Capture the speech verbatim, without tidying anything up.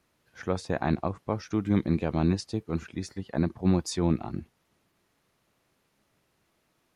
Schloss er ein Aufbaustudium in Germanistik und schließlich eine Promotion an.